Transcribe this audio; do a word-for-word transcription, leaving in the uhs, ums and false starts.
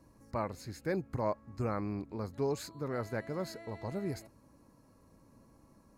persistent, però durant les dues darreres dècades la cosa havia estat